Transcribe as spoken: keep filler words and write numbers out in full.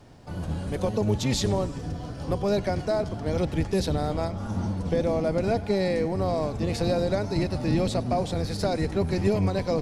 Me costó muchísimo no poder cantar porque me agarró tristeza nada más. Pero la verdad que uno tiene que salir adelante y esto te dio esa pausa necesaria. Creo que Dios maneja los